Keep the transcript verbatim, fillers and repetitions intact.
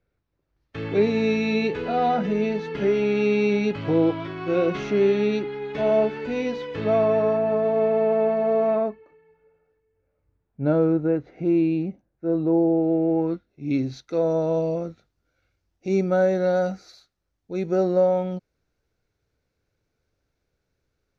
We are his people, the sheep of his flock. Know that he, the Lord, is God. He made us, we belong